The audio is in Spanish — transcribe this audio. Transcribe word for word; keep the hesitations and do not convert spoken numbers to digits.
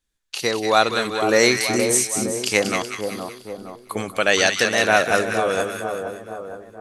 que guardo en playlist y que no, como para ya tener algo